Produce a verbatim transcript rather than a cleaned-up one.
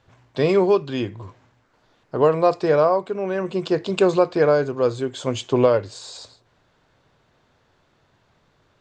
Tem o Rodrigo. Agora no lateral, que eu não lembro quem que é. Quem que é os laterais do Brasil que são titulares?